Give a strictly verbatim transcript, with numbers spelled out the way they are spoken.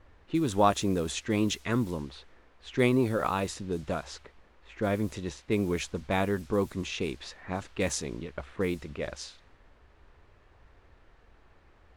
He was watching those strange emblems, straining her eyes through the dusk, striving to distinguish the battered, broken shapes, half guessing yet afraid to guess.